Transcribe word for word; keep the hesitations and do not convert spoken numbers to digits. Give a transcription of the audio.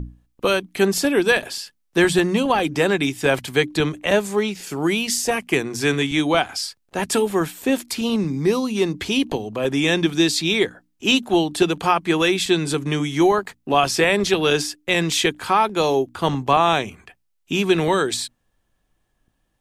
But consider this. There's a new identity theft victim every three seconds in the U S That's over fifteen million people by the end of this year, equal to the populations of New York, Los Angeles, and Chicago combined. Even worse,